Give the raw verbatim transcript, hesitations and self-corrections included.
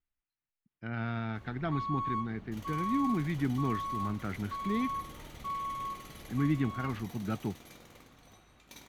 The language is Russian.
Когда мы смотрим на это интервью, мы видим множество монтажных склеек, и мы видим хорошую подготовку.